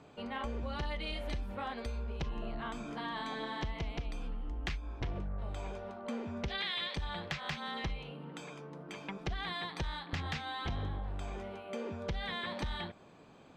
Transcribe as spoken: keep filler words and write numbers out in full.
Not what is in front of me, I'm blind. Oh, blind, blind, blind.